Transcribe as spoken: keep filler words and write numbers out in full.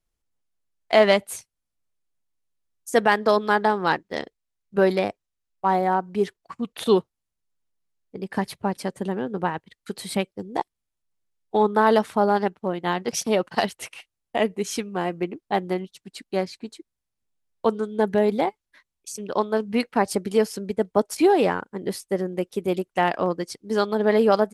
Evet. İşte bende onlardan vardı. Böyle bayağı bir kutu. Hani kaç parça hatırlamıyorum da bayağı bir kutu şeklinde. Onlarla falan hep oynardık. Şey yapardık. Kardeşim var benim. Benden üç buçuk yaş küçük. Onunla böyle. Şimdi onları büyük parça biliyorsun bir de batıyor ya. Hani üstlerindeki delikler olduğu için. Biz onları böyle yola